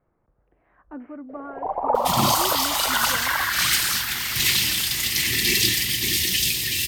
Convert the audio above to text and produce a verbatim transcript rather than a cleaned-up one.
Акбар Баш, я